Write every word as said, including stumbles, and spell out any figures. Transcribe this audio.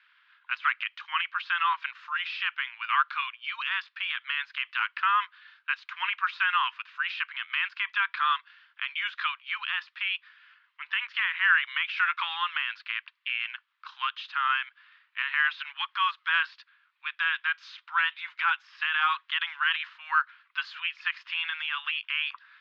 That's right, get twenty percent off and free shipping with our code U S P at manscaped dot com. That's twenty percent off with free shipping at manscaped dot com and use code U S P. When things get hairy, make sure to call on Manscaped in clutch time. And Harrison, what goes best with that, that spread you've got set out, getting ready for the Sweet sixteen and the Elite Eight?